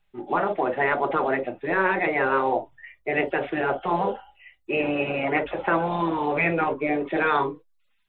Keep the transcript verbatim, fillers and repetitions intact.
bueno, pues haya apostado por esta ciudad, que haya dado en esta ciudad todo, y en esto estamos viendo quién será